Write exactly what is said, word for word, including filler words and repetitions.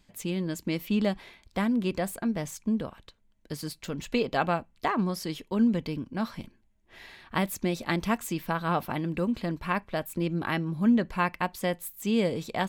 erzählen es mir viele, dann geht das am besten dort. Es ist schon spät, aber da muss ich unbedingt noch hin. Als mich ein Taxifahrer auf einem dunklen Parkplatz neben einem Hundepark absetzt, sehe ich erst